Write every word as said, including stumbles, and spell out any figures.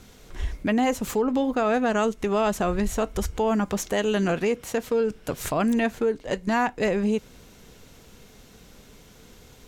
Men det är så fullbokat överallt i Vasa och vi satt och spånade på ställen och Ritz är fullt och Fanny är fullt. Nej, vi